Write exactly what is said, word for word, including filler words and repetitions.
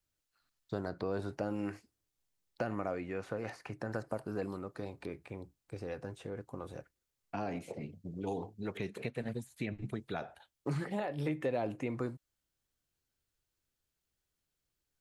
Suena todo eso tan, tan maravilloso y es que hay tantas partes del mundo que, que, que, que sería tan chévere conocer. Ay, sí, lo, lo que hay que tener es tiempo y plata. Literal, tiempo y